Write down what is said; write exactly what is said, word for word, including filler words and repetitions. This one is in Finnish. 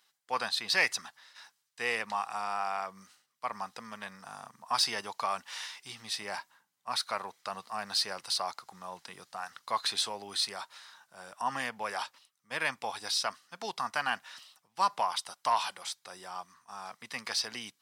Potenssiin seitsemän teema, ää, varmaan tämmöinen ää, asia, joka on ihmisiä askarruttanut aina sieltä saakka, kun me oltiin jotain kaksisoluisia ää, ameboja merenpohjassa. Me puhutaan tänään vapaasta tahdosta ja ää, mitenkä se liittyy